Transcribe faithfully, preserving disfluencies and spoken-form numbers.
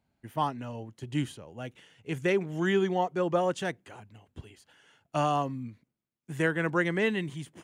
your Fontenot to do so. Like, if they really want Bill Belichick, God, no, please. Um, they're going to bring him in, and he's